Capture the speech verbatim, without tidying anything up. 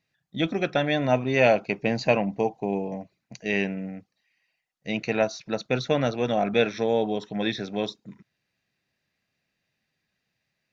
Yo creo que también habría que pensar un poco en, en que las, las personas, bueno, al ver robos, como dices vos,